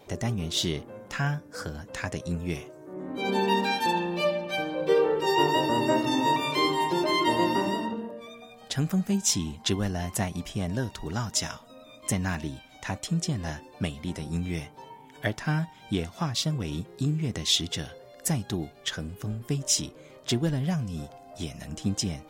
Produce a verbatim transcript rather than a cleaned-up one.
的单元是他和他的音乐。乘风飞起，只为了在一片乐土落脚，在那里他听见了美丽的音乐，而他也化身为音乐的使者，再度乘风飞起，只为了让你也能听见